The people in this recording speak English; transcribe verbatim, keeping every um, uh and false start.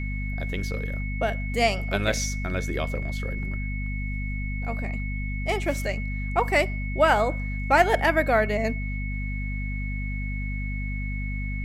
I think so, yeah. But dang. Unless okay. unless the author wants to write more. Okay. Interesting. Okay. Well, Violet Evergarden